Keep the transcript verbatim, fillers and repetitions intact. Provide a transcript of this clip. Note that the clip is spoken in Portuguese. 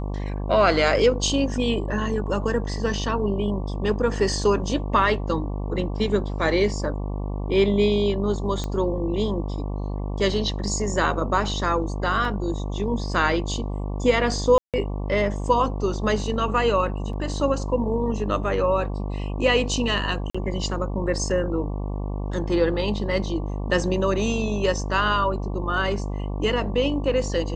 Olha, eu tive. Ai, eu- agora eu preciso achar o link. Meu professor de Python, por incrível que pareça, ele nos mostrou um link que a gente precisava baixar os dados de um site que era sobre é, fotos, mas de Nova York, de pessoas comuns de Nova York. E aí tinha aquilo que a gente estava conversando anteriormente, né, de, das minorias, tal, e tudo mais. E era bem interessante.